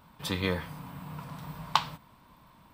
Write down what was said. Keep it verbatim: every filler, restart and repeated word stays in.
to here.